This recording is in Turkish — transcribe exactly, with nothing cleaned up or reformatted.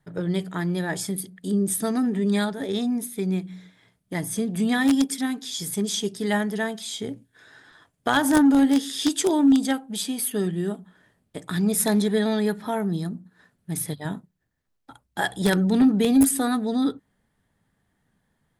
Örnek anne ver. Şimdi insanın dünyada en seni yani seni dünyaya getiren kişi, seni şekillendiren kişi bazen böyle hiç olmayacak bir şey söylüyor. E, anne sence ben onu yapar mıyım? Mesela. A- Ya bunun benim sana bunu